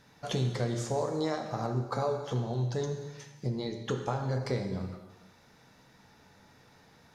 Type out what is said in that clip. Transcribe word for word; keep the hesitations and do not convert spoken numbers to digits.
In California a Lookout Mountain e nel Topanga Canyon.